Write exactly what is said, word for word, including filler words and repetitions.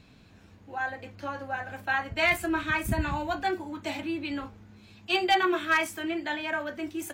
ولا دكتور ولا رفاضي بس ما هايسنا أو ودن كو تهريبينه إندنا ما هايستون إن دليرا ودن كيس